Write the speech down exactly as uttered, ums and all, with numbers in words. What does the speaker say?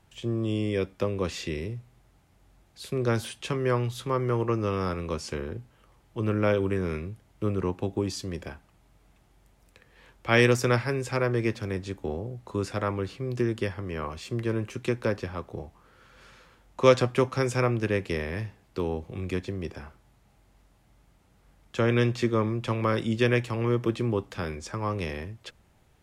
수준이었던 것이 순간 수천 명, 수만 명으로 늘어나는 것을 오늘날 우리는 눈으로 보고 있습니다. 바이러스는 한 사람에게 전해지고 그 사람을 힘들게 하며 심지어는 죽게까지 하고 그와 접촉한 사람들에게 또 옮겨집니다. 저희는 지금 정말 이전에 경험해보지 못한 상황에